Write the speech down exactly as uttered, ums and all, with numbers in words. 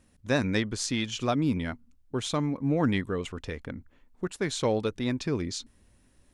Then they besieged La Mina, where some more Negroes were taken, which they sold at the Antilles.